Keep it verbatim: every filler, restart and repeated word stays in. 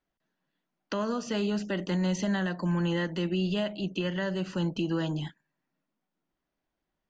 Todos ellos pertenecen a la Comunidad de Villa y Tierra de Fuentidueña.